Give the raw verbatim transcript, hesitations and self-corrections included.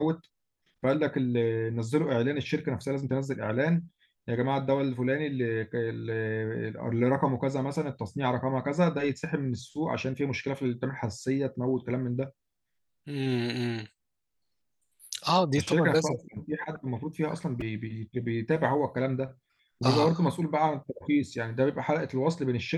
دوت. فقال لك اللي نزلوا اعلان، الشركه نفسها لازم تنزل اعلان: يا جماعه الدواء الفلاني اللي, اللي اللي رقمه كذا مثلا، التصنيع رقمها كذا، ده يتسحب من السوق عشان فيه مشكله في التمر، حساسيه تموت، كلام من ده. امم اه دي طبعا فالشركه نفسها لازم. اصلا في حد المفروض فيها اصلا بي بي بيتابع هو الكلام ده، وبيبقى اه برضه مسؤول بقى عن الترخيص. يعني ده بيبقى حلقه الوصل بين الشركه